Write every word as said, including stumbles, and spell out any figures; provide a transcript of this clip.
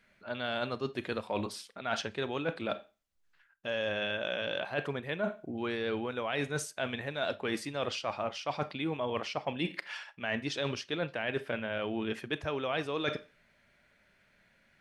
انا انا ضد كده خالص، انا عشان كده بقول لك لا. آه، هاتوا من هنا و- ولو عايز ناس من هنا كويسين ارشح ارشحك ليهم او ارشحهم ليك. ما عنديش اي مشكله، انت عارف انا في بيتها. ولو عايز اقول لك